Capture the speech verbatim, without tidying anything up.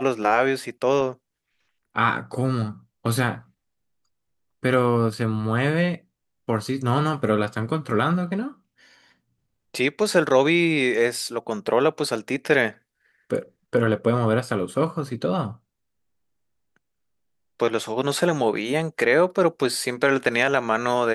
los labios y todo. Ah, ¿cómo? O sea, pero se mueve por sí. No, no, pero la están controlando, ¿que no? Sí, pues el Robby es, lo controla pues al títere. Pero, pero le puede mover hasta los ojos y todo. Pues los ojos no se le movían, creo, pero pues siempre le tenía la mano